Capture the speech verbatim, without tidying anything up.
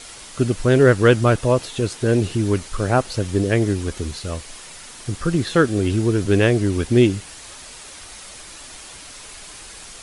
Could the planter have read my thoughts just then, he would perhaps have been angry with himself, and pretty certainly he would have been angry with me.